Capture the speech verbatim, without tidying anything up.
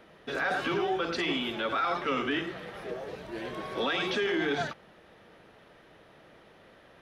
Abdul Mateen of Alcovy. Lane two is